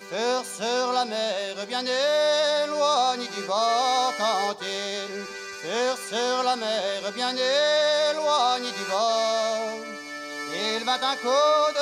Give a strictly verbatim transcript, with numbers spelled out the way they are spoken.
Sœur, sœur, la mer bien éloigne du Bas-Cantil. Sœur, sœur, la mer bien éloigne du bord. Il va un coup de